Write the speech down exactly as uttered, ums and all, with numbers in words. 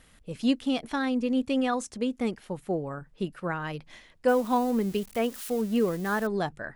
"If you can't find anything else to be thankful for," he cried, "go home and be thankful you are not a leper."